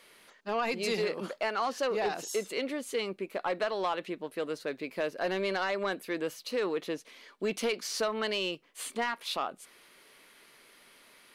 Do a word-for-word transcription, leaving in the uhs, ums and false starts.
No, I do. do. And also, yes. it's, it's interesting because I bet a lot of people feel this way because, and I mean, I went through this too, which is we take so many snapshots